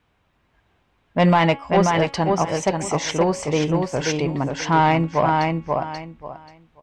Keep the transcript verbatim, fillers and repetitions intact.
Wenn meine Großeltern auf Sächsisch loslegen, versteht man kein Wort.